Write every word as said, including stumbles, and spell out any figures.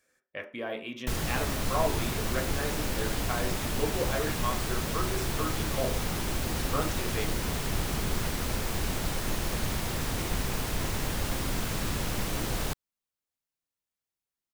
F B I agent Adam Crowley recognizes their ties to local Irish mobster Fergus Fergie Holmes, whose front is a